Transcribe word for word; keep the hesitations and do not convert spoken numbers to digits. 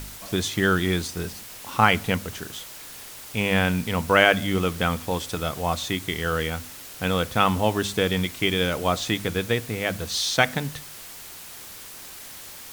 this year is the high temperatures. And, you know, Brad, you live down close to that Waseca area. I know that Tom Hoverstead indicated at Waseca that they, they had the second